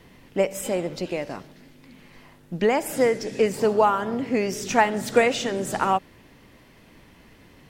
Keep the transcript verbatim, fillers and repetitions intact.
Let's say them together. Blessed is the one whose transgressions are